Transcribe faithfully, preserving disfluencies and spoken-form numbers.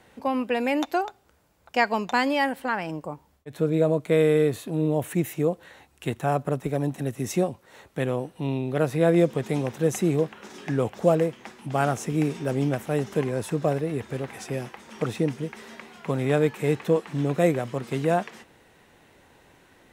Un complemento que acompaña al flamenco. Esto digamos que es un oficio que está prácticamente en extinción, pero mmm, gracias a Dios pues tengo tres hijos, los cuales van a seguir la misma trayectoria de su padre y espero que sea por siempre, con idea de que esto no caiga, porque ya